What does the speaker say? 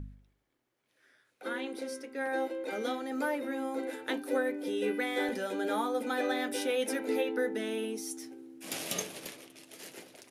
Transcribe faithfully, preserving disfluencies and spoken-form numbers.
I'm just a girl, alone in my room. I'm quirky, random, and all of my lampshades are paper-based.